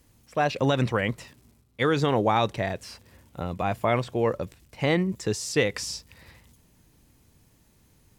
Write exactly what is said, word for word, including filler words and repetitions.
slash eleventh ranked Arizona Wildcats uh, by a final score of ten to six.